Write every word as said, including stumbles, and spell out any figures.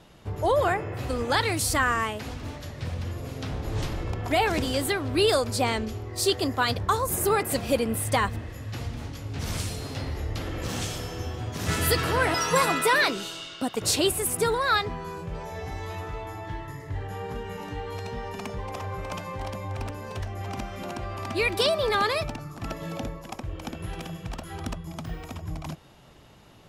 Or Fluttershy. Rarity is a real gem. She can find all sorts of hidden stuff. Sakura, well done! But the chase is still on. You're gaining on it.